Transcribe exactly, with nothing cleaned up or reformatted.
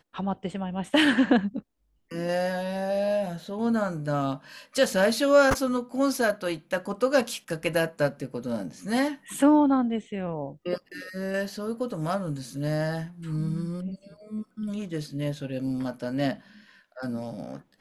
ハマってしまいました。ええ、そうなんだ。じゃあ最初はそのコンサート行ったことがきっかけだったっていうことなんですね。そうなんですよ。ええ、そういうこともあるんですね。うそうなんーです。ん、いいですね、それもまたね。あの、